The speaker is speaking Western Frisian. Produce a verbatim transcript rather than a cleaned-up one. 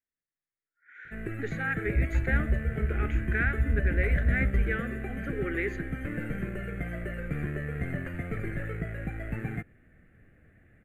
De saak wie útsteld om de advokaten de gelegenheid te jaan om te oerlizzen.